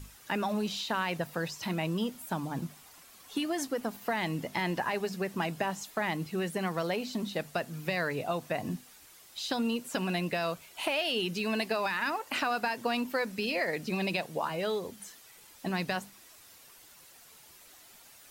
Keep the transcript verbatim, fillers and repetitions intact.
I'm always shy the first time I meet someone. He was with a friend, and I was with my best friend, who is in a relationship but very open. She'll meet someone and go, "Hey, do you want to go out? How about going for a beer? Do you want to get wild?" And my best